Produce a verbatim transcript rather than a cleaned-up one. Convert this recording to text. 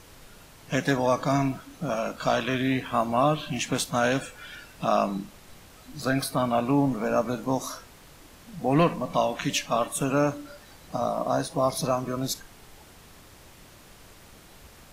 հետևողական քայլերի համար, ինչպես նաև զենք ստանալուն վերաբերվող բոլոր մտահոգիչ հարցերը այս բարձր ամբիոնից